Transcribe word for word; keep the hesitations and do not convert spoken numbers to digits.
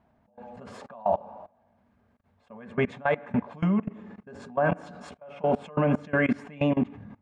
the skull. So as we tonight conclude this Lent special sermon series themed